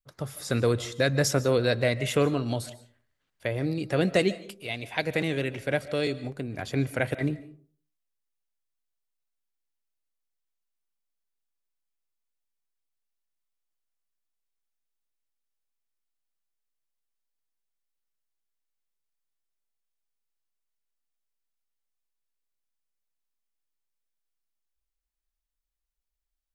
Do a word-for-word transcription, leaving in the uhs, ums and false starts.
اخطف في سندوتش، ده ده سندو... ده, ده دي الشاورما المصري. فاهمني؟ طب انت ليك يعني في حاجه تانية غير الفراخ؟ طيب ممكن عشان الفراخ يعني.